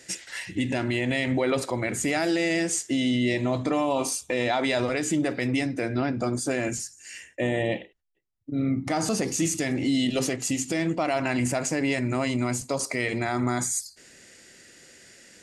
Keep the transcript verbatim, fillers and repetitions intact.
y también en vuelos comerciales y en otros eh, aviadores independientes, ¿no? Entonces, eh, mm, casos existen y los existen para analizarse bien, ¿no? Y no estos que nada más